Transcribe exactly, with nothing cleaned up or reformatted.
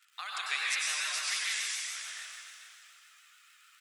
Our debates are now streaming.